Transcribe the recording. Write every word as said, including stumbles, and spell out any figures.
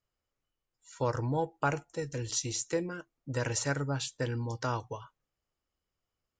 Formó parte del Sistema de Reservas del Motagua.